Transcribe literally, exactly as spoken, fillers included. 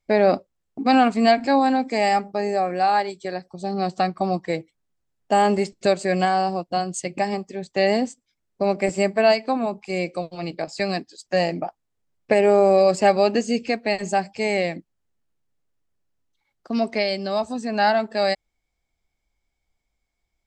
Pero bueno, al final qué bueno que han podido hablar y que las cosas no están como que tan distorsionadas o tan secas entre ustedes, como que siempre hay como que comunicación entre ustedes, va. Pero, o sea, vos decís que pensás que como que no va a funcionar aunque vaya